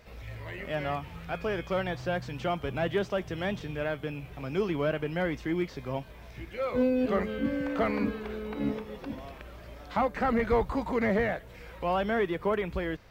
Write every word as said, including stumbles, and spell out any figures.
And uh, I play the clarinet, sax, and trumpet. And I'd just like to mention that I've been, I'm a newlywed. I've been married three weeks ago. You do? Con, con, how come you go cuckoo in the head? Well, I married the accordion player.